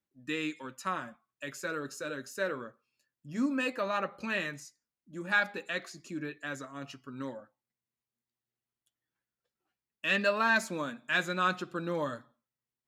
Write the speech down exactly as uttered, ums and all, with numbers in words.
day, or time, et cetera, et cetera, et cetera. You make a lot of plans. You have to execute it as an entrepreneur. And the last one, as an entrepreneur,